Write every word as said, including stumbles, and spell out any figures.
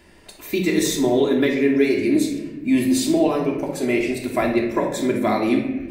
Theta is small and measured in radians. Use the small angle approximations to find the approximate value